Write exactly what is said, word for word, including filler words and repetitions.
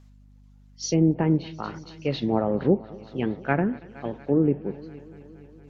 Cent anys fa que es mor el ruc i encara el cul li put.